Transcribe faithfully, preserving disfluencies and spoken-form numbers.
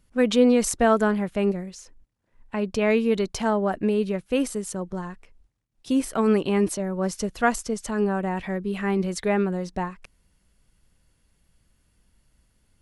Virginia spelled on her fingers. I dare you to tell what made your faces so black. Keith's only answer was to thrust his tongue out at her behind his grandmother's back.